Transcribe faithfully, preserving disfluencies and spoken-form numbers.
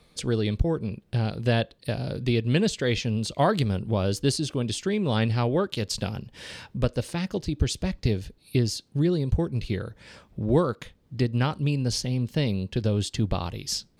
It's really important uh, that uh, the administration's argument was this is going to streamline how work gets done. But the faculty perspective is really important here. Work did not mean the same thing to those two bodies.